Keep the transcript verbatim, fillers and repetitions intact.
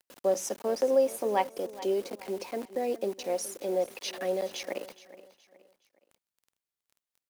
was supposedly selected due to contemporary interests in the China trade.